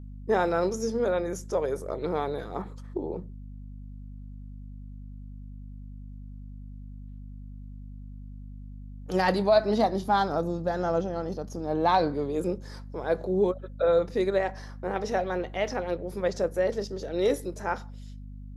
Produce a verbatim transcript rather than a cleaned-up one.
Ja, dann muss ich mir dann die Storys anhören, ja. Puh. Ja, die wollten mich halt nicht fahren, also wären da wahrscheinlich auch nicht dazu in der Lage gewesen, vom Alkoholpegel her. Und dann habe ich halt meine Eltern angerufen, weil ich tatsächlich mich am nächsten Tag